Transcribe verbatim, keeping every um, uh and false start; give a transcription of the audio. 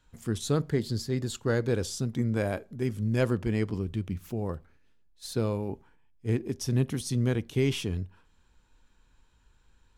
For some patients, they describe it as something that they've never been able to do before. So it, it's an interesting medication.